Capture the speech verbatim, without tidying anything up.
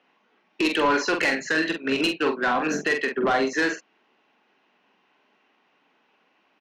It also cancelled many programs that advisors